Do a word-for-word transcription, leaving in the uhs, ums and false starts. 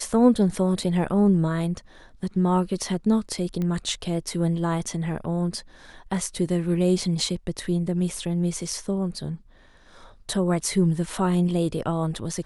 Thornton thought in her own mind that Margaret had not taken much care to enlighten her aunt as to the relationship between the Mister and Missus Thornton, towards whom the fine lady aunt was